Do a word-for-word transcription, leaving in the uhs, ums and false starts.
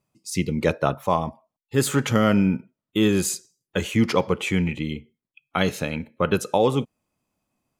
see them get that far. His return is a huge opportunity, I think, but it's also